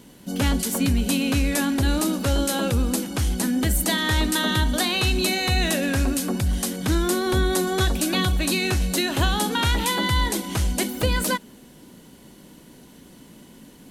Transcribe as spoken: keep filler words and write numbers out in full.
Can't you see me here on overload? And this time I blame you. Mm, looking out for you to hold my hand. It feels like